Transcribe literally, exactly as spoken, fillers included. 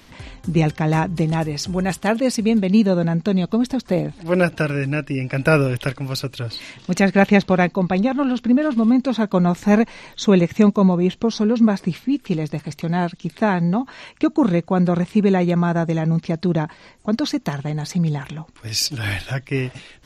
de Alcalá de Henares. Buenas tardes y bienvenido, don Antonio. ¿Cómo está usted? Buenas tardes, Nati. Encantado de estar con vosotros. Muchas gracias por acompañarnos. Los primeros momentos al conocer su elección como obispo son los más difíciles de gestionar, quizá, ¿no? ¿Qué ocurre cuando recibe la llamada de la Nunciatura? ¿Cuánto se tarda en asimilarlo? Pues la verdad que